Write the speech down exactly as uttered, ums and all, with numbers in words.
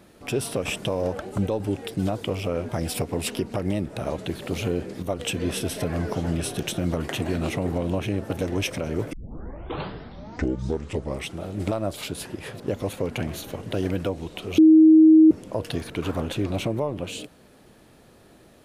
Czystość to dowód na to, że państwo polskie pamięta o tych, którzy walczyli z systemem komunistycznym, walczyli o naszą wolność i niepodległość kraju. To bardzo ważne dla nas wszystkich, jako społeczeństwo. Dajemy dowód o tych, którzy walczyli o naszą wolność.